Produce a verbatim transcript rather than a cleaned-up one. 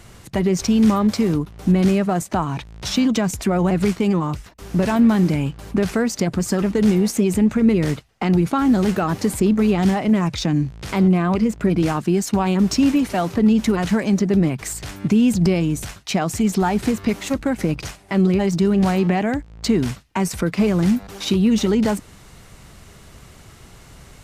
That is Teen Mom two. Many of us thought she'll just throw everything off, but on Monday, the first episode of the new season premiered, and we finally got to see Brianna in action. And now it is pretty obvious why M T V felt the need to add her into the mix. These days, Chelsea's life is picture perfect, and Leah is doing way better, too. As for Kailyn, she usually does